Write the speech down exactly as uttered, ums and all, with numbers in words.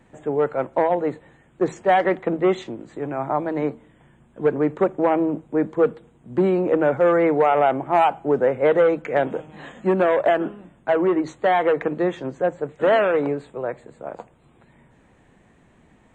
To work on all these, the staggered conditions, you know, how many, when we put one, we put being in a hurry while I'm hot with a headache and, you know, and I really staggered conditions. That's a very useful exercise.